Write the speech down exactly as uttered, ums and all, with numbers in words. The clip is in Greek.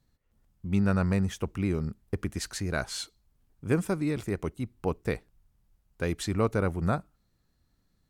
Μην αναμένεις το πλοίον επί της ξηράς. Δεν θα διέλθει από εκεί ποτέ. Τα υψηλότερα βουνά